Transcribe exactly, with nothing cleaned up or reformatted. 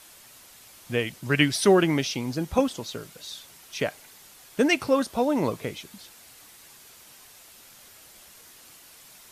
They reduce sorting machines and postal service. Check. Then they close polling locations.